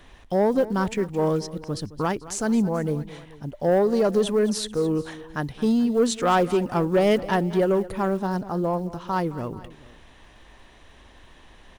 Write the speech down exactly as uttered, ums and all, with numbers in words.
All that mattered was it was a bright sunny morning, and all the others were in school, and he was driving a red and yellow caravan along the high road.